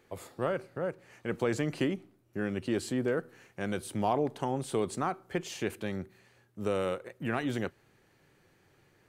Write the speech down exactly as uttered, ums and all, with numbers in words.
Right, right. And it plays in key. You're in the key of C there, and it's model tone, so it's not pitch shifting the, you're not using a